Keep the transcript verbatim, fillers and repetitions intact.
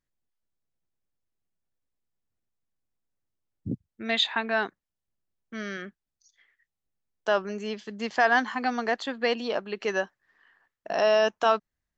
مش حاجة. مم. طب دي دي فعلا حاجة ما جاتش في بالي قبل كده. أه طب